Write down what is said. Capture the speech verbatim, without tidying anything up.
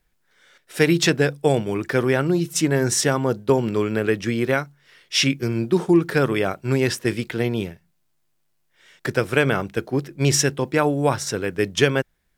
Ferice de omul căruia nu-i ține în seamă Domnul nelegiuirea și în duhul căruia nu este viclenie. Câtă vreme am tăcut, mi se topeau oasele de gemet